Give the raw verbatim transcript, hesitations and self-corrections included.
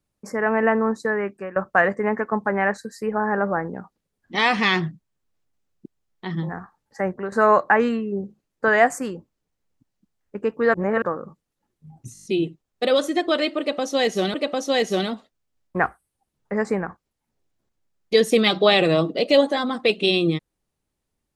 hicieron el anuncio de que los padres tenían que acompañar a sus hijos a los baños. Ajá, ajá. No. O sea, incluso hay todo es así. Hay que cuidar de todo. Sí. Pero vos sí te acordáis por qué pasó eso, ¿no? ¿Por qué pasó eso, no? No, eso sí no. Yo sí me acuerdo. Es que vos estabas más pequeña.